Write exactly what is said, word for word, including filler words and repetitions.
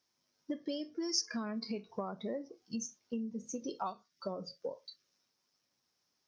The paper's current headquarters is in the city of Gulfport.